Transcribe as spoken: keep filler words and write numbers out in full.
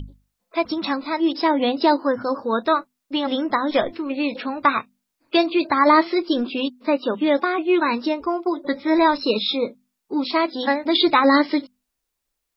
他经常参与校园教会和活动，并领导者驻日崇拜。根据达拉斯警局在九月八日晚间公布的资料显示，误杀吉恩的是达拉斯